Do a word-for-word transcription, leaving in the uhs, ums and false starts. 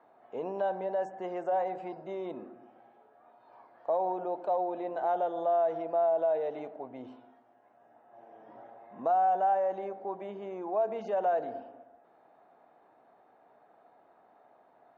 إن من استهزاء في الدين قول قول على الله ما لا يليق به ما لا يليق به وبجلاله